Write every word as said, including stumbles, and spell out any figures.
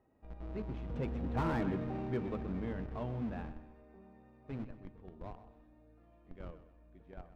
I think we should take some time to be able to look in the mirror and own that thing that we pulled off and go, good job.